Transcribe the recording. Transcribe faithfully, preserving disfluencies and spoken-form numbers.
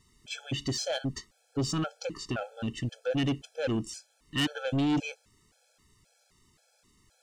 Jewish descent, the son of textile merchant Benedict Peltz, and of Amelia